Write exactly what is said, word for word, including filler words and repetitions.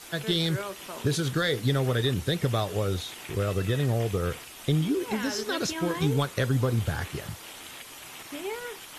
that game. This is great. You know, what I didn't think about was, well, they're getting older. And you, yeah, this is not a sport you want everybody back in.